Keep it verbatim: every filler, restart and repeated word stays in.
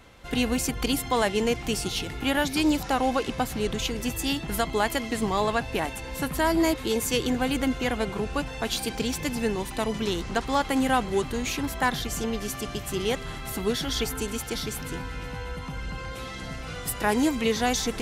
превысит три с половиной тысячи. При рождении второго и последующих детей заплатят без малого пять. Социальная пенсия инвалидам первой группы почти триста девяносто рублей. Доплата неработающим старше семидесяти пяти лет свыше шестидесяти шести. В стране в ближайшие